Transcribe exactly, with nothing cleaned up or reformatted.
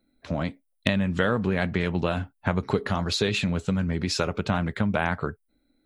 point. And invariably, I'd be able to have a quick conversation with them and maybe set up a time to come back or